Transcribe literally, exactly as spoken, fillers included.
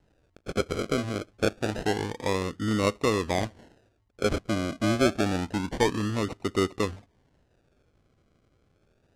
Og min opgave var at udvikle nogle digitale indholdsprodukter